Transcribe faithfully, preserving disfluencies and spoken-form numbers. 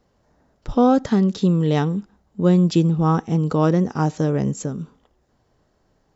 Paul Tan Kim Liang Wen Jinhua and Gordon Arthur Ransome